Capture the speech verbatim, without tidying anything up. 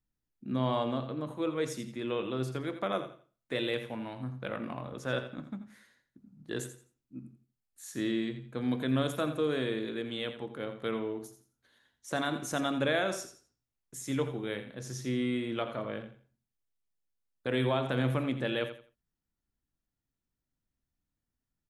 No, no, no jugué el Vice City, lo, lo descargué para teléfono, pero no, o sea, ya es, sí, como que no es tanto de, de mi época, pero San, An- San Andreas sí lo jugué, ese sí lo acabé, pero igual también fue en mi teléfono.